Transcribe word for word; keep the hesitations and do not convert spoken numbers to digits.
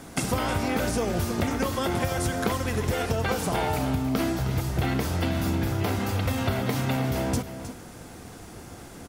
Five years old, you know my parents are gonna be the death of us all.